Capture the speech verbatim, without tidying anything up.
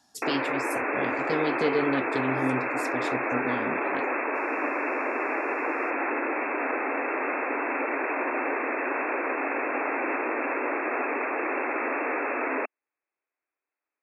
speech was separate, but then we did end up getting her into the special program.